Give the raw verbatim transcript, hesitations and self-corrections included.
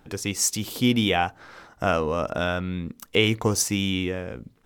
to si stichidia, um, e così uh,